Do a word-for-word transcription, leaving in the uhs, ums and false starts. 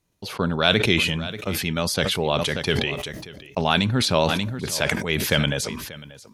for an eradication, for an eradication of female sexual, of female objectivity, sexual objectivity, aligning herself, aligning herself with second wave feminism. feminism.